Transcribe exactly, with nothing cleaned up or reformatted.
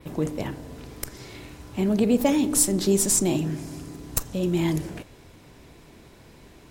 with them. And we'll give you thanks in Jesus' name. Amen.